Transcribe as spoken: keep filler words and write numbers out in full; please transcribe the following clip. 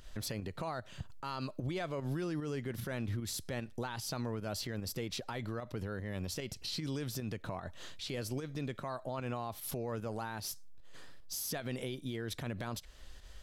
I'm saying Dakar. Um, we have a really, really good friend who spent last summer with us here in the States. I grew up with her here in the States. She lives in Dakar. She has lived in Dakar on and off for the last seven, eight years, kind of bounced.